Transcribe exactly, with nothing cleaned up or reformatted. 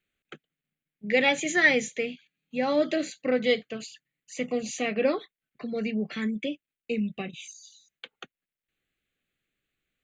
Gracias a este y a otros proyectos se consagró como dibujante en París.